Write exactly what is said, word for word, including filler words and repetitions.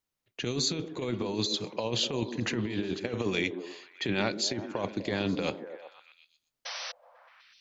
Joseph Goebbels also contributed heavily to Nazi propaganda.